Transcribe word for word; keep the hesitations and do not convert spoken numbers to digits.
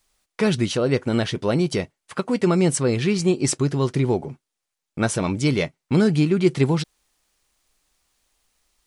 Каждый человек на нашей планете в какой-то момент своей жизни испытывал тревогу. На самом деле, многие люди тревожат